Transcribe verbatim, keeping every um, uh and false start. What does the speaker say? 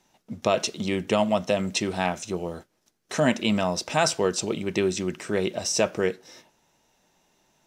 but you don't want them to have your current email as password. So what you would do is you would create a separate